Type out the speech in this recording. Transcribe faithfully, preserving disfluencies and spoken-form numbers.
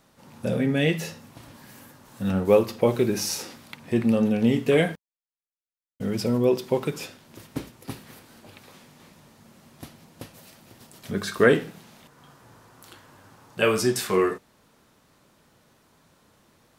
that we made. And our welt pocket is hidden underneath there. There is our welt pocket. Looks great. That was it for